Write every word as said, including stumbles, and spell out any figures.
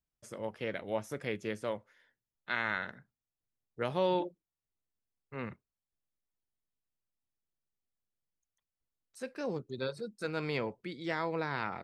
是 OK 的，我是可以接受啊。然后，嗯，这个我觉得是真的没有必要啦。